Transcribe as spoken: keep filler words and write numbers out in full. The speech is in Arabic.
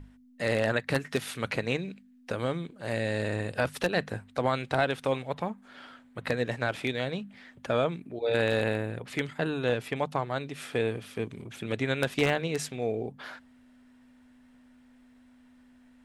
آه، انا اكلت في مكانين. تمام. آه، في ثلاثة طبعا، انت عارف طبعا المقاطعة، المكان اللي احنا عارفينه يعني. تمام. و- وفي محل، في مطعم عندي في في في المدينة اللي انا فيها يعني اسمه